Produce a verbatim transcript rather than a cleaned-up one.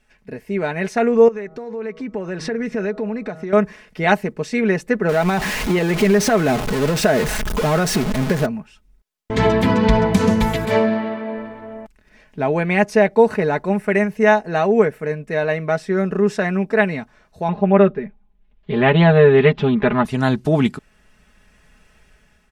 Reciban el saludo de todo el equipo del Servicio de Comunicación que hace posible este programa y el de quien les habla, Pedro Sáez. Ahora sí, empezamos. La U M H acoge la conferencia La U E frente a la invasión rusa en Ucrania. Juanjo Morote. El área de Derecho Internacional Público